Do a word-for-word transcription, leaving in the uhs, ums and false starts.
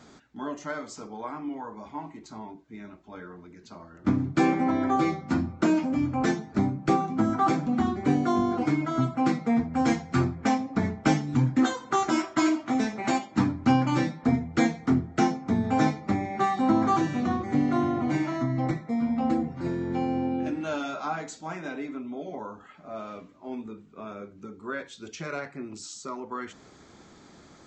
Merle Travis said, well, I'm more of a honky-tonk piano player on the guitar. And uh, I explain that even more uh, on the, uh, the Gretsch, the Chet Atkins celebration.